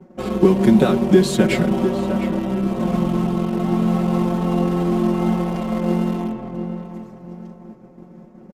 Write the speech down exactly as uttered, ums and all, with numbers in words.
will conduct this session.